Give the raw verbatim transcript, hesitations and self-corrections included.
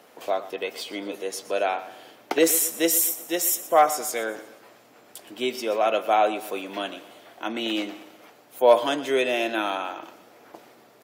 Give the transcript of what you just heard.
clock to the extreme with this, but uh, this this this processor gives you a lot of value for your money. I mean, for a hundred and uh,